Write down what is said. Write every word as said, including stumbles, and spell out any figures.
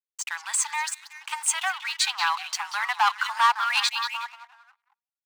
Listeners, consider reaching out to learn about collaboration.